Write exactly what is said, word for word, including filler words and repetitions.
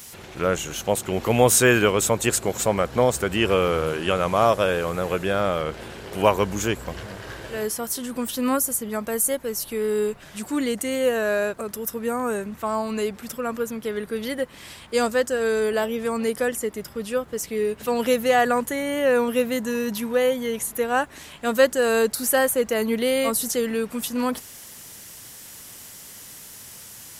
Là, je, je pense qu'on commençait de ressentir ce qu'on ressent maintenant, c'est-à-dire euh, il y en a marre et on aimerait bien euh, pouvoir rebouger, quoi. La sortie du confinement, ça s'est bien passé parce que du coup l'été, euh, trop trop bien, enfin euh, on n'avait plus trop l'impression qu'il y avait le Covid et en fait euh, l'arrivée en école c'était trop dur parce que on rêvait à l'inté, on rêvait de, du way, et cetera. Et en fait euh, tout ça ça a été annulé, ensuite il y a eu le confinement.